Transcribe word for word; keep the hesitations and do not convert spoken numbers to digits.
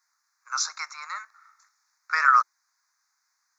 No sé qué tienen, pero lo